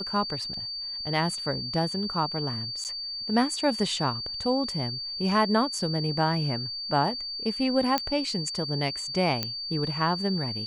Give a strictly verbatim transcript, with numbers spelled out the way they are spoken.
the coppersmith and asked for a dozen copper lamps. The master of the shop told him he had not so many by him, but if he would have patience till the next day, he would have them ready.